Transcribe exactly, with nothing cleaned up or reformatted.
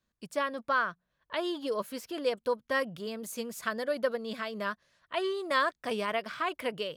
ꯏꯆꯥꯅꯨꯄꯥ, ꯑꯩꯒꯤ ꯑꯣꯐꯤꯁꯀꯤ ꯂꯦꯞꯇꯣꯞꯇ ꯒꯦꯝꯁꯤꯡ ꯁꯥꯟꯅꯔꯣꯏꯗꯕꯅꯤ ꯍꯥꯏꯅ ꯑꯩꯅ ꯀꯌꯥꯔꯛ ꯍꯥꯏꯈ꯭ꯔꯒꯦ?